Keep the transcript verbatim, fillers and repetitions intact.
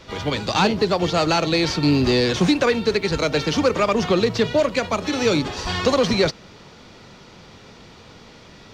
Pues momento, antes vamos a hablarles eh, sucintamente de qué se trata este super programa Arús con leche, porque a partir de hoy, todos los días...